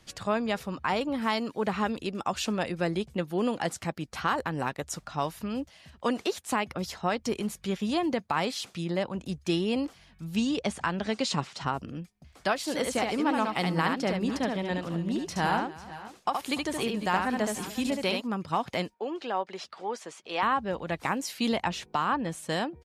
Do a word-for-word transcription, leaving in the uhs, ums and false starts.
träumen ja vom Eigenheim oder haben eben auch schon mal überlegt, eine Wohnung als Kapitalanlage zu kaufen. Und ich zeige euch heute inspirierende Beispiele und Ideen, wie es andere geschafft haben. Deutschland ist, ist ja, ja immer noch ein Land der Mieterinnen und Mieter. Oft liegt es eben daran, dass viele denken, man braucht ein unglaublich großes Erbe oder ganz viele Ersparnisse.